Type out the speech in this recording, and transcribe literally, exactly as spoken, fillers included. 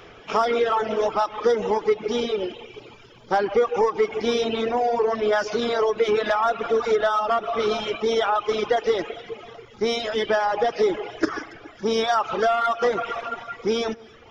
خيرا يفقهه في الدين، فالفقه في الدين نور يسير به العبد إلى ربه في عقيدته، في عبادته، في أخلاقه، في